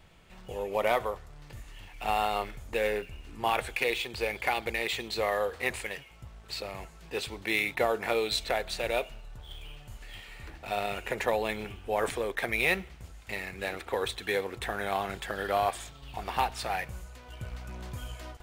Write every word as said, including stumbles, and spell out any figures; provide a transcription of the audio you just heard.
or whatever. Um, the modifications and combinations are infinite. So this would be garden hose type setup, uh, controlling water flow coming in, and then of course to be able to turn it on and turn it off on the hot side.